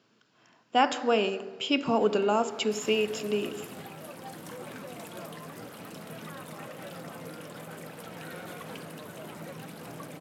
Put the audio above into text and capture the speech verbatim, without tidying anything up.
That way, people would love to see it live.